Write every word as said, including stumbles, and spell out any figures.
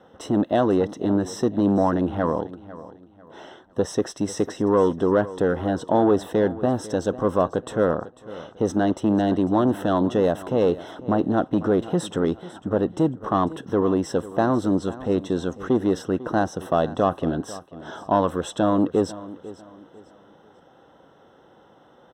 Tim Elliott in the Sydney Morning Herald. The sixty-six-year-old director has always fared best as a provocateur. His nineteen ninety-one film J F K might not be great history, but it did prompt the release of thousands of pages of previously classified documents. Oliver Stone is